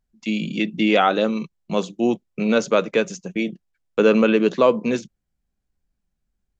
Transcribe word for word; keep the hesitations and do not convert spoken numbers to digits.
يدي يدي اعلام مظبوط، الناس بعد كده تستفيد، بدل ما اللي بيطلعوا بنسبه